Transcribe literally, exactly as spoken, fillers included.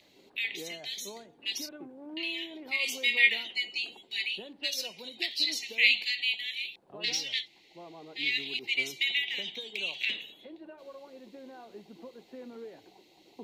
Yeah. Right. Give it a really hard whiz right out. Then take it off. When it gets to this stage, like that. Well, I might not use the wooden spoon. Then take it off. Into that, what I want you to do now is to put the seam here.